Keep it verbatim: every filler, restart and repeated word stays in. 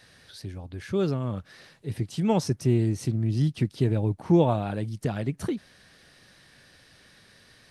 tous ces genres de choses, hein. Effectivement, c'était, c'est une musique qui avait recours à la guitare électrique.